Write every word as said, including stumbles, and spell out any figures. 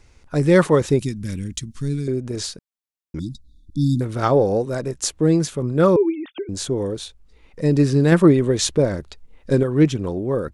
I therefore think it better to prelude this statement by an avowal that it springs from no Eastern source and is in every respect an original work.